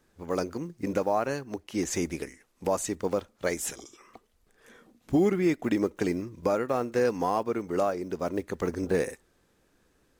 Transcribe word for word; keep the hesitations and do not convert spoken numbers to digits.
வழங்கும் இந்த வார முக்கிய செய்திகள். வாசிப்பவர் ரைசல். பூர்வீக குடிமக்களின் வருடாந்த மாபெரும் விழா என்று வர்ணிக்கப்படுகின்ற